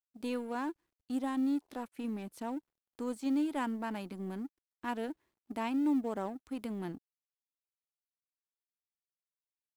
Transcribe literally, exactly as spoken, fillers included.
देवआ ईराननि trophy मेचआव द'जिनै रान बानायदोंमोन आरो दाइन नम्बराव फैदोंमोन।